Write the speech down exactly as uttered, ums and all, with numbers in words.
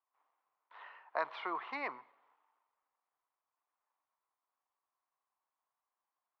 And through him,